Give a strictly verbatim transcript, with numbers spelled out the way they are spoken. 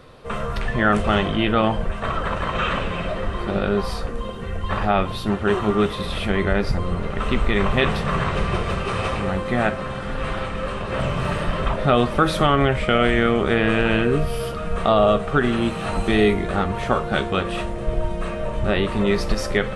here on Planet Yeetle, because I have some pretty cool glitches to show you guys, and I keep getting hit. Oh my god. So the first one I'm going to show you is a pretty big um, shortcut glitch that you can use to skip